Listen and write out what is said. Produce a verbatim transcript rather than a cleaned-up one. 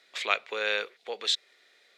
like where what was